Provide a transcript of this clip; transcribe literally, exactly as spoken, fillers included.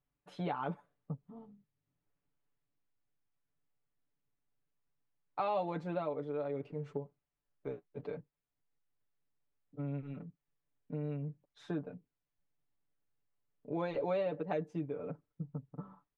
剔牙的。哦，我知道，我知道，有听说。对对对。嗯嗯，是的，我也我也不太记得了。